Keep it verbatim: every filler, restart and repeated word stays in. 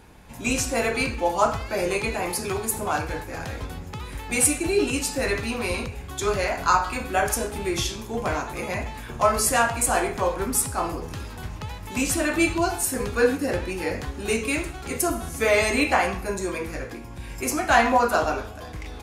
Leech therapy बहुत पहले के टाइम से लोग इस्तेमाल करते आ रहे हैं। बेसिकली लीच थेरेपी में जो है आपके ब्लड सर्कुलेशन को बढ़ाते हैं और उससे आपकी सारी प्रॉब्लम्स कम होती हैं। लीच थेरेपी बहुत सिंपल थेरेपी है, लेकिन it's a very time consuming therapy. इसमें टाइम बहुत ज़्यादा लगता है।